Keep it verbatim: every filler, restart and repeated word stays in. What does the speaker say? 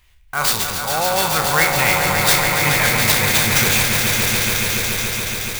Assholes with all the great names and nutrition.